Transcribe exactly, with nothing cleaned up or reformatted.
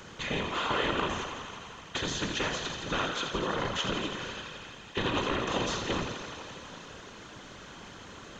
came high enough to suggest that we were actually in another pulse again.